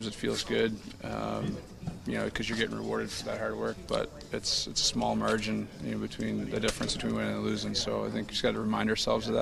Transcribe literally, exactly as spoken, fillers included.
It feels good, um, you know, because you're getting rewarded for that hard work. But it's it's a small margin, you know, between the difference between winning and losing. So I think we just got to remind ourselves of that.